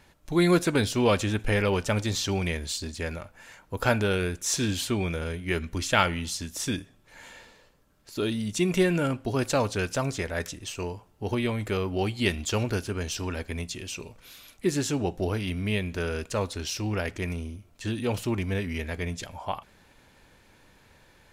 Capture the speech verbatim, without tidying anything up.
不过因为这本书啊，其实陪了我将近十五年的时间啊，我看的次数呢远不下于十次，所以今天呢不会照着章节来解说，我会用一个我眼中的这本书来跟你解说，意思是我不会一面的照着书来跟你，就是用书里面的语言来跟你讲话。